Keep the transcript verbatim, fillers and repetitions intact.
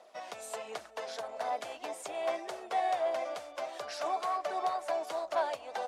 сүйікті жанға деген сенімді жоғалтып алсаң сол қайғы